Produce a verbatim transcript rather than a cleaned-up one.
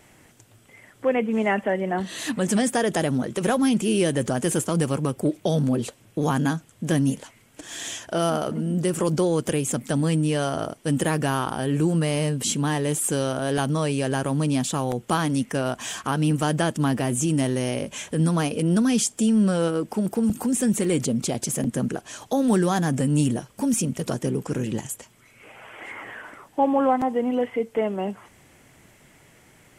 Bună dimineața, Adina! Mulțumesc tare, tare mult! Vreau mai întâi de toate să stau de vorbă cu omul, Oana Dănilă. De vreo două, trei săptămâni întreaga lume și mai ales la noi, la români, așa o panică, am invadat magazinele, nu mai, nu mai știm cum, cum, cum să înțelegem ceea ce se întâmplă. Omul Oana Dănilă, cum simte toate lucrurile astea? Omul Oana Dănilă se teme.